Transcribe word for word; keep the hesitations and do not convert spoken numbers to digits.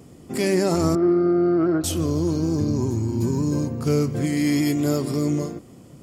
के आंसू कभी नगमा